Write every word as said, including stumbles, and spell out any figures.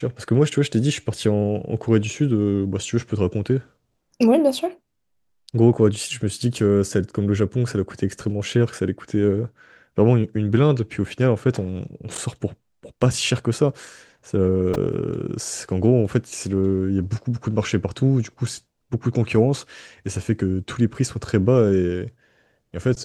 Parce que moi, je- tu vois, je t'ai dit, je suis parti en, en Corée du Sud. Euh, bah, si tu veux, je peux te raconter. Oui, bien sûr. En gros, Corée du Sud, je me suis dit que ça allait être comme le Japon, que ça allait coûter extrêmement cher, que ça allait coûter euh, vraiment une, une blinde. Puis au final, en fait, on, on sort pour, pour pas si cher que ça. Ça, euh, C'est qu'en gros, en fait, c'est le, il y a beaucoup, beaucoup de marchés partout. Du coup, c'est beaucoup de concurrence. Et ça fait que tous les prix sont très bas. Et, et en fait,